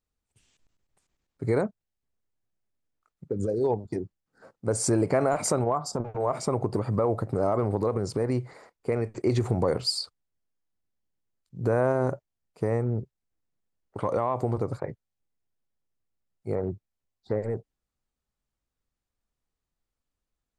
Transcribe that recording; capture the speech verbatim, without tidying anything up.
فاكرها؟ كانت زيهم كده. بس اللي كان احسن واحسن واحسن وكنت بحبها وكانت من الالعاب المفضله بالنسبه لي كانت ايج اوف امبايرز. ده كان رائعه فوق ما تتخيل. يعني كانت